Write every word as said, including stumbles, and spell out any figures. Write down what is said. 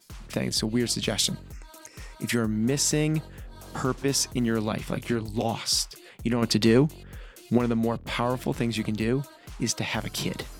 I think it's a weird suggestion. If you're missing purpose in your life, like you're lost, you don't know what to do, one of the more powerful things you can do is to have a kid.